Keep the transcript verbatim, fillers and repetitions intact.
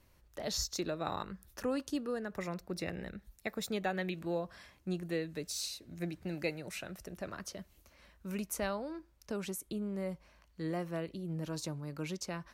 Też chillowałam. Trójki były na porządku dziennym. Jakoś nie dane mi było nigdy być wybitnym geniuszem w tym temacie. W liceum to już jest inny level i inny rozdział mojego życia.